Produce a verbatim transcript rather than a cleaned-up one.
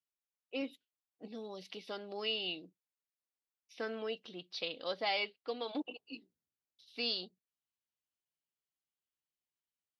Es no, es que son muy son muy cliché, o sea, es como muy sí.